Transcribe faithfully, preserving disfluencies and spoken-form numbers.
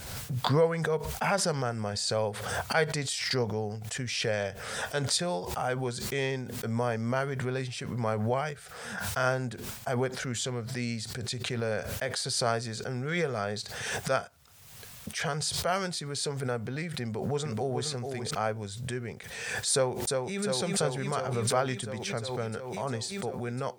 Growing up as a man myself, I did struggle to share until I was in my married relationship with my wife, and I went through some of these particular exercises and realized that transparency was something I believed in, but wasn't always wasn't something always. I was doing. So, so even so, sometimes even we might have a value to be transparent and honest, but we're not